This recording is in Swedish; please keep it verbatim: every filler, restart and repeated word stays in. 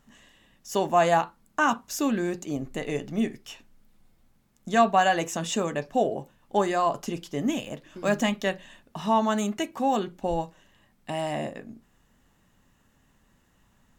så var jag absolut inte ödmjuk. Jag bara liksom körde på och jag tryckte ner. Mm. Och jag tänker, har man inte koll på eh,